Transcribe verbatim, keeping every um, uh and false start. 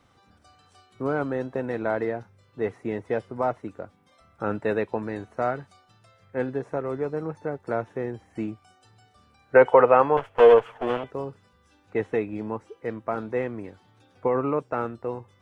Nuevamente en el área de ciencias básicas. Antes de comenzar el desarrollo de nuestra clase en sí, recordamos todos juntos que seguimos en pandemia. Por lo tanto,